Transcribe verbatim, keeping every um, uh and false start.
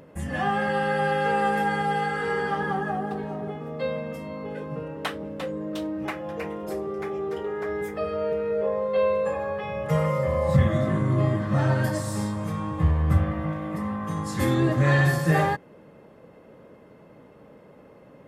To the depth.